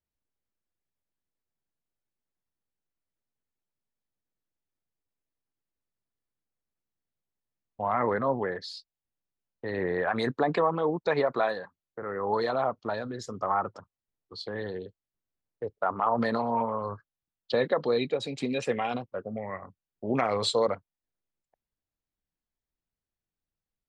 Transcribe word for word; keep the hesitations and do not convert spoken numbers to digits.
Ah, bueno, pues eh, a mí el plan que más me gusta es ir a playa, pero yo voy a las playas de Santa Marta. Entonces, está más o menos cerca, puede irte hace un fin de semana, está como a una o dos horas.